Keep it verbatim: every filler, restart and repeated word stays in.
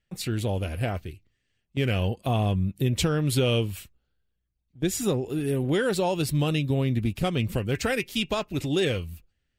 sponsors all that happy, you know, um, in terms of this is a, where is all this money going to be coming from? They're trying to keep up with Liv